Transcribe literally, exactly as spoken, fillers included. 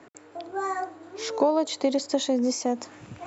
школа четыреста шестьдесят